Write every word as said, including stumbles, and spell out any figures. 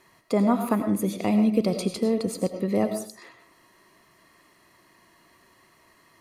Dennoch fanden sich einige der Titel des Wettbewerbs